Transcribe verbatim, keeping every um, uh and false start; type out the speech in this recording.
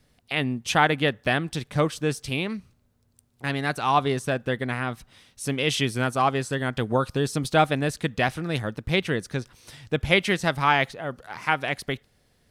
and try to get them to coach this team, I mean, that's obvious that they're going to have some issues, and that's obvious they're going to have to work through some stuff, and this could definitely hurt the Patriots because the Patriots have high ex- have expectations